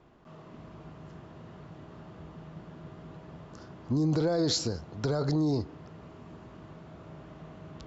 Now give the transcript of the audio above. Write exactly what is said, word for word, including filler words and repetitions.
не нравишься драгни